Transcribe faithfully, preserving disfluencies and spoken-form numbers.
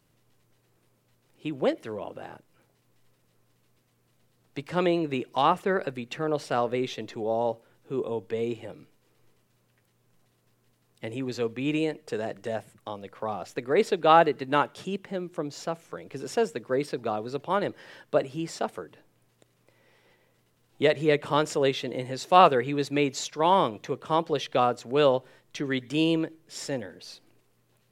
He went through all that, becoming the author of eternal salvation to all who obey him. And he was obedient to that death on the cross. The grace of God, it did not keep him from suffering, because it says the grace of God was upon him, but he suffered. Yet he had consolation in his Father. He was made strong to accomplish God's will to redeem sinners.